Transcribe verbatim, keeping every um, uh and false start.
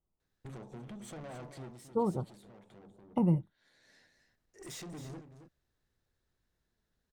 İlkokulduk, sonra altı yedi sekiz Doğru. sekiz ortaokul. Evet. E, Şimdi bizim